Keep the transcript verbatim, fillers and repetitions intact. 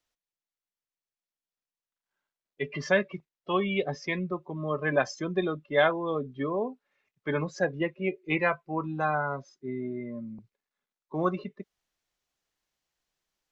Es que sabes que estoy haciendo como relación de lo que hago yo, pero no sabía que era por las, eh, ¿cómo dijiste?